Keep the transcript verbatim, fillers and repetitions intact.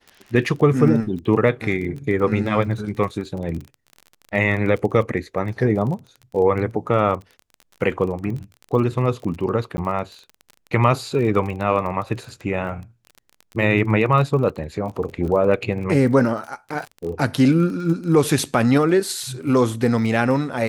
De hecho, ¿cuál fue la Mm, cultura que, que dominaba en ese entonces en el, en la época prehispánica, digamos, o en la época precolombina? ¿Cuáles son las culturas que más, que más eh, dominaban o más existían? Me, me llama eso la atención porque igual aquí en Eh, México. bueno, a- a- aquí l- los españoles los denominaron a